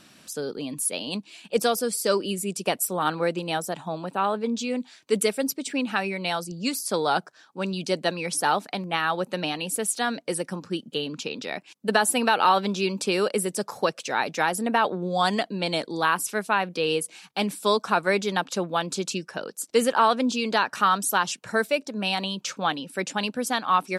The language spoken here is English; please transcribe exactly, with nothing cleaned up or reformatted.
absolutely insane. It's also so easy to get salon-worthy nails at home with Olive and June. The difference between how your nails used to look when you did them yourself and now with the Mani system is a complete game changer. The best thing about Olive and June too is it's a quick dry. It dries in about one minute, lasts for five days, and full coverage in up to one to two coats. Visit olive and june dot com slash perfect mani twenty for twenty percent off your